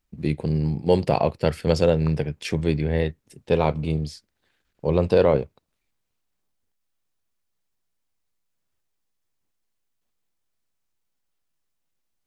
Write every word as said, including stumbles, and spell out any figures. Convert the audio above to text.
بيكون ممتع اكتر في مثلا إن انت تشوف فيديوهات، تلعب جيمز. ولا انت ايه رايك؟